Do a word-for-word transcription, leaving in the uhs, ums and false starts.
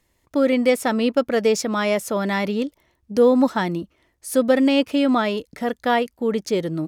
പൂരിന്റെ സമീപപ്രദേശമായ സോനാരിയിൽ Domuhani, സുബർണേഖയുമായി Kharkai കൂടിച്ചേരുന്നു.